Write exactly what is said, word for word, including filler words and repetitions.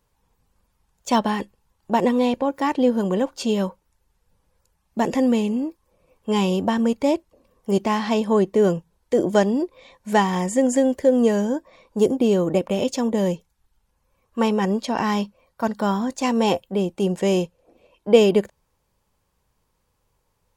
Chào bạn, bạn đang nghe podcast Lưu Hương Blog chiều. Bạn thân mến, ngày ba mươi Tết, người ta hay hồi tưởng, tự vấn và dưng dưng thương nhớ những điều đẹp đẽ trong đời. May mắn cho ai còn có cha mẹ để tìm về, để được